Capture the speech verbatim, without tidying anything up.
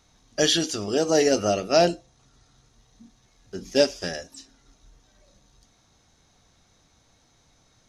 Acu tebɣiḍ ay aderɣal, d tafat.